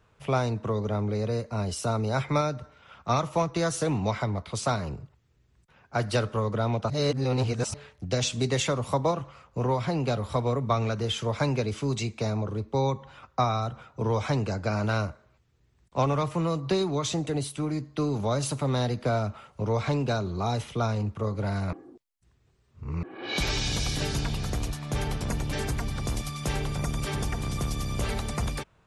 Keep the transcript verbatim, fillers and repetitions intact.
flying programme ले रहे आए सामी अहमद और फोतिया से मोहम्मद हुसैन अज्जर प्रोग्राम देश विदेशर खबर रोहिंग्यार खबर Bangladesh Rohingya refugee camp report और रोहिंग्या गाना अनुराफुनोदे Washington studio to voice of America Rohingya lifeline programme